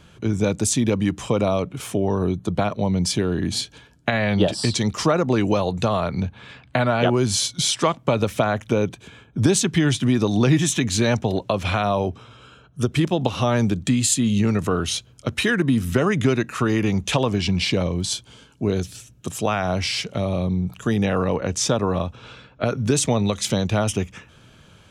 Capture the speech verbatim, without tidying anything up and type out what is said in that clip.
that the C W put out for the Batwoman series. And yes. it's incredibly well done. And I yep. was struck by the fact that this appears to be the latest example of how the people behind the D C universe appear to be very good at creating television shows with The Flash, um, Green Arrow, et cetera. Uh, this one looks fantastic.